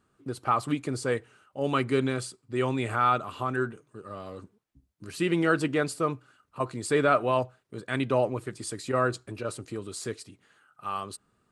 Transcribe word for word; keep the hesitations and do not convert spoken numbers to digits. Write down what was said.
this past week and say, oh my goodness, they only had one hundred uh, receiving yards against them. How can you say that? Well, it was Andy Dalton with fifty-six yards and Justin Fields with sixty. Um,